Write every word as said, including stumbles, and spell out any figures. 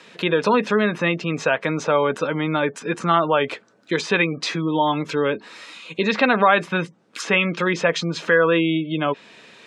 It's only three minutes and eighteen seconds, so it's, I mean, it's, it's not like you're sitting too long through it. It just kind of rides the same three sections fairly, you know,